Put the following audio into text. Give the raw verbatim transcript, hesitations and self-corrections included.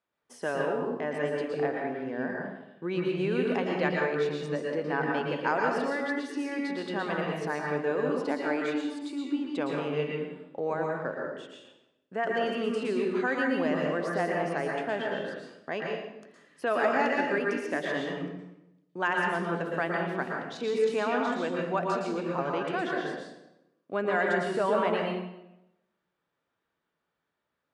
So, as I do every year, reviewed any decorations that did not make it out of storage this year to determine if it's time for those decorations to be donated or purged. That leads me to parting with or setting aside treasures, right? So I had a great discussion last month with a friend and friend. She was challenged with what to do with holiday treasures when there are just so many